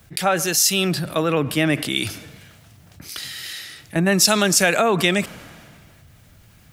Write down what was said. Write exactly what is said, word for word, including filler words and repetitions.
because it seemed a little gimmicky. And then someone said, oh, gimmick.